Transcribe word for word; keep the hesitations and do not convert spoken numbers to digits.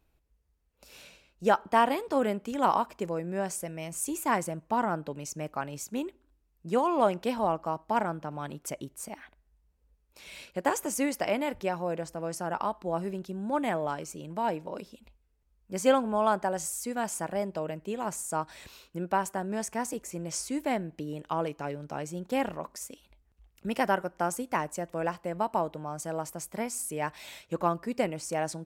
Ja tämä rentouden tila aktivoi myös sen meidän sisäisen parantumismekanismin, jolloin keho alkaa parantamaan itse itseään. Ja tästä syystä energiahoidosta voi saada apua hyvinkin monenlaisiin vaivoihin. Ja silloin kun me ollaan tällaisessa syvässä rentouden tilassa, niin me päästään myös käsiksi sinne syvempiin alitajuntaisiin kerroksiin. Mikä tarkoittaa sitä, että sieltä voi lähteä vapautumaan sellaista stressiä, joka on kytenyt siellä sun